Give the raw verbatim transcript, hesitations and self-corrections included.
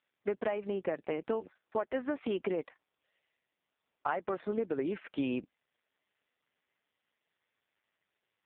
Deprive नहीं करते। तो what is the secret? I personally believe कि